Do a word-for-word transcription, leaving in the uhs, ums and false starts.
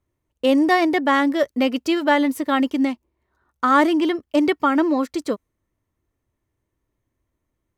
എന്താ എൻറെ bank negative balance കാണിക്കുന്നെ? ആരെങ്കിലും എൻറെ പണം മോഷ്ടിച്ചോ?